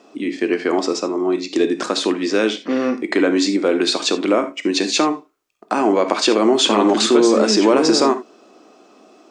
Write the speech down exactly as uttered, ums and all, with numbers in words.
il fait référence à sa maman, il dit qu'il a des traces sur le visage, mmh. et que la musique va le sortir de là. Je me dis, tiens, ah, on va partir vraiment sur ah, un morceau assez, voilà, c'est ça.